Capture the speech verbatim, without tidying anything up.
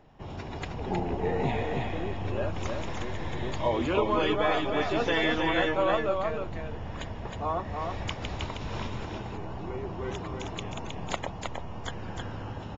Oh, you're the one back. What you saying? I look at it. Huh? Huh?